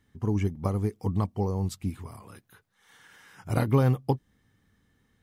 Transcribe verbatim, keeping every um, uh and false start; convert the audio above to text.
proužek barvy od napoleonských válek. Raglen od